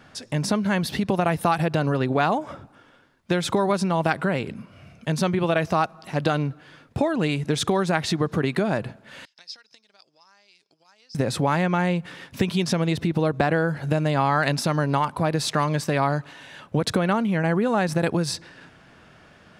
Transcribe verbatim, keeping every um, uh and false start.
And sometimes people that I thought had done really well, their score wasn't all that great. And some people that I thought had done poorly, their scores actually were pretty good. And I started thinking about why, why is this? Why am I thinking some of these people are better than they are and some are not quite as strong as they are? What's going on here? And I realized that it was